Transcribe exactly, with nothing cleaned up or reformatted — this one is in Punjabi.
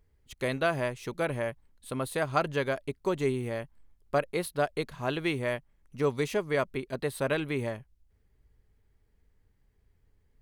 ਕਹਿੰਦਾ ਹੈ, ਸ਼ੁਕਰ ਹੈ, ਸਮੱਸਿਆ ਹਰ ਜਗ੍ਹਾ ਇੱਕੋ ਜਿਹੀ ਹੈ, ਪਰ ਇਸ ਦਾ ਇੱਕ ਹੱਲ ਵੀ ਹੈ ਜੋ ਵਿਸ਼ਵ ਵਿਆਪੀ ਅਤੇ ਸਰਲ ਵੀ ਹੈ।